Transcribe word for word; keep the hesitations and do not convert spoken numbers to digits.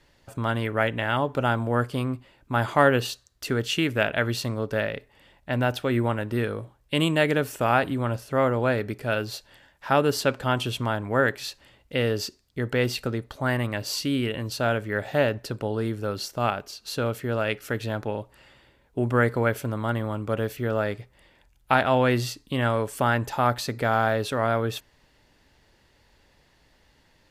money right now, but I'm working my hardest to achieve that every single day. And that's what you want to do. Any negative thought, you want to throw it away, because how the subconscious mind works is you're basically planting a seed inside of your head to believe those thoughts. So if you're like, for example, we'll break away from the money one, but if you're like, I always, you know, find toxic guys, or I always